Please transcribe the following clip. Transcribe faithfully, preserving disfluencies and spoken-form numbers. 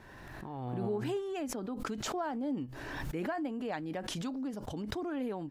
어. 그리고 회의에서도 그 초안은 내가 낸 게 아니라 기조국에서 검토를 해온